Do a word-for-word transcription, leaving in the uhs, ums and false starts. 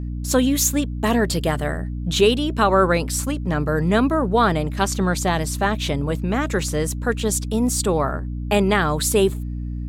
so you sleep better together. J D Power ranks Sleep Number number one in customer satisfaction with mattresses purchased in-store. And now save